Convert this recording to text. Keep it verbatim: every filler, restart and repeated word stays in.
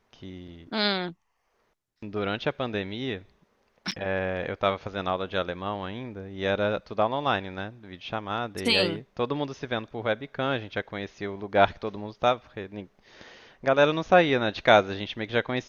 que Hum, durante a pandemia é, eu estava fazendo aula de alemão ainda e era tudo aula online, né? Videochamada. E sim. aí todo mundo se vendo por webcam, a gente já conhecia o lugar que todo mundo estava, porque nin- a galera não saía, né, de casa, a gente meio que já conhecia